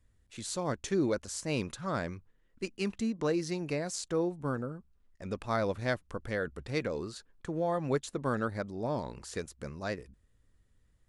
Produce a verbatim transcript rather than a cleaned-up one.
She saw, too, at the same time, the empty blazing gas stove burner and the pile of half-prepared potatoes to warm which the burner had long since been lighted.